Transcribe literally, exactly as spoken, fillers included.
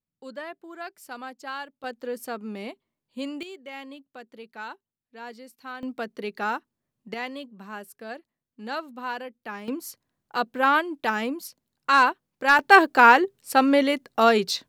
उदयपुरक समाचार पत्रसभमे हिन्दी दैनिक पत्रिका, Rajasthan Patrika, Dainik Bhaskar, Navbharat times, Aparanh times आ प्रातःकाल सम्मिलित अछि।